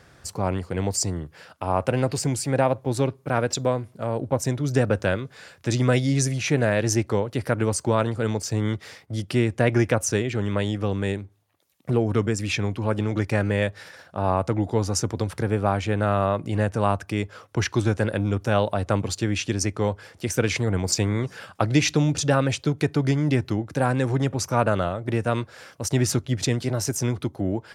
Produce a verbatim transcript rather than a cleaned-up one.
vaskulárních onemocnění. A tady na to si musíme dávat pozor právě třeba u pacientů s diabetem, kteří mají již zvýšené riziko těch kardiovaskulárních onemocnění díky té glikaci, že oni mají velmi dlouhodobě zvýšenou tu hladinu glykémie a ta glukóza se potom v krvi váže na jiné ty látky, poškozuje ten endotel a je tam prostě vyšší riziko těch srdečních onemocnění. A když tomu přidáme ještě tu ketogenní dietu, která je nevhodně poskládaná, kdy je tam vlastně vysoký příjem těch nasycených tuků,